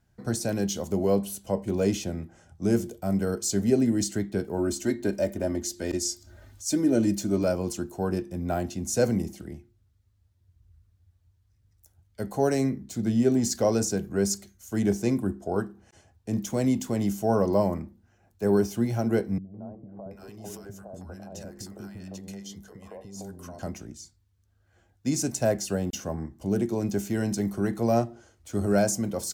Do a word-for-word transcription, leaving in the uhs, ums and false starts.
percentage of the world's population lived under severely restricted or restricted academic space, similarly to the levels recorded in nineteen seventy-three. According to the yearly Scholars at Risk Free to Think report, in twenty twenty-four alone, there were three hundred ninety-five reported attacks on higher education communities across countries. These attacks range from political interference in curricula to harassment of